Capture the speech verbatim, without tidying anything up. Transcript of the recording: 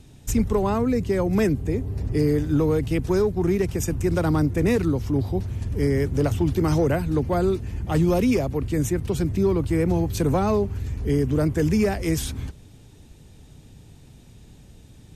Es improbable que aumente, eh, lo que puede ocurrir es que se tiendan a mantener los flujos eh, de las últimas horas, lo cual ayudaría, porque en cierto sentido lo que hemos observado eh, durante el día es